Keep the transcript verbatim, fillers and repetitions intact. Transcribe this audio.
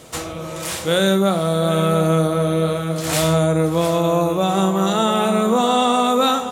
ببر اربابم اربابم